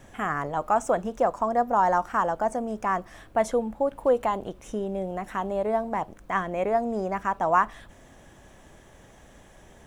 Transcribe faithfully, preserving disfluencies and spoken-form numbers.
ค่ะแล้วก็ส่วนที่เกี่ยวข้องเรียบร้อยแล้วค่ะแล้วก็จะมีการประชุมพูดคุยกันอีกทีนึงนะคะในเรื่องแบบในเรื่องนี้นะคะแต่ว่า